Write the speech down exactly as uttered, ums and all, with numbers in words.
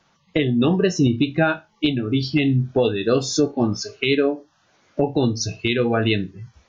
El nombre significa en origen poderoso consejero o consejero valiente.